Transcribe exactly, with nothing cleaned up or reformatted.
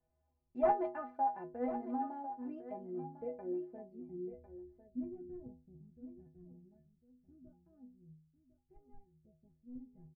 Yame afa abe nenema wuiene ɖe alafa dzi ene. Nenye be wòƒo ƒu ɖe aɖe la, ŋdɔ avu, ke ne wòƒo ƒu ɖe